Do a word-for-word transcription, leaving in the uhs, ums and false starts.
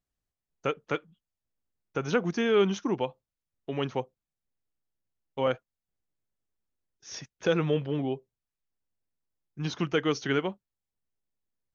T'as, t'as, t'as déjà goûté euh, New School ou pas? Au moins une fois. Ouais. C'est tellement bon, gros. New School Tacos, tu connais pas?